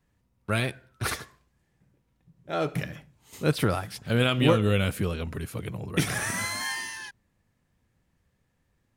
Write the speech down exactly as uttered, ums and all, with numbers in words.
Right? Okay. Let's relax. I mean, I'm younger We're, and I feel like I'm pretty fucking old right now.